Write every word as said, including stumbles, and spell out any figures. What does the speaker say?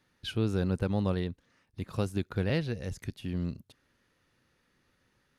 choses, notamment dans les, les crosses de collège. Est-ce que tu...